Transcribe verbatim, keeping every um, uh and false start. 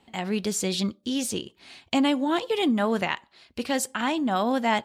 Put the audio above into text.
every decision easy. And I want you to know that because I know that